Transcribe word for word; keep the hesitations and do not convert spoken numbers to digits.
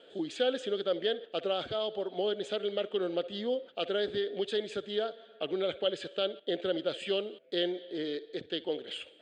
judiciales, sino que también ha trabajado por modernizar el marco normativo a través de muchas iniciativas, algunas de las cuales están en tramitación en eh, este Congreso.